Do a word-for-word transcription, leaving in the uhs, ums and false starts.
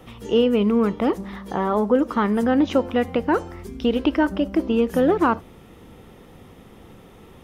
ඒ වෙනුවට ඔයගොල්ලෝ කන්න ගන්න චොක්ලට් එකක් කිරි ටිකක් එක්ක දිය කළ රත්